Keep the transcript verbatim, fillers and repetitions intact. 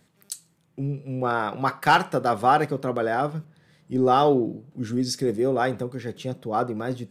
uma, uma carta da vara que eu trabalhava, e lá o, o juiz escreveu lá, então, que eu já tinha atuado em mais de